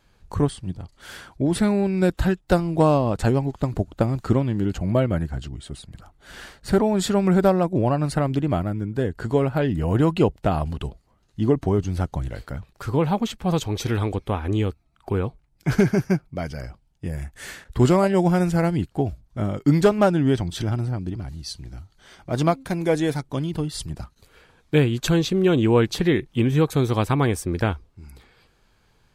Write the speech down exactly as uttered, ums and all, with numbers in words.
그렇습니다. 오세훈의 탈당과 자유한국당 복당은 그런 의미를 정말 많이 가지고 있었습니다. 새로운 실험을 해달라고 원하는 사람들이 많았는데 그걸 할 여력이 없다 아무도. 이걸 보여준 사건이랄까요? 그걸 하고 싶어서 정치를 한 것도 아니었고요. 맞아요. 예, 도전하려고 하는 사람이 있고 어, 응전만을 위해 정치를 하는 사람들이 많이 있습니다. 마지막 한 가지의 사건이 더 있습니다. 네, 이천십 년 이월 칠일 임수혁 선수가 사망했습니다. 음.